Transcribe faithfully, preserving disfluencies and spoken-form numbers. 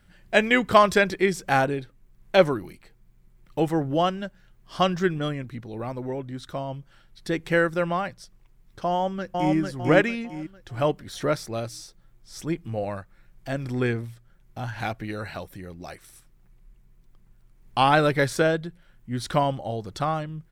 And new content is added every week. Over one hundred million people around the world use Calm to take care of their minds. Calm, Calm is ready Calm. to help you stress less, sleep more, and live a happier, healthier life. I, like I said, use Calm all the time.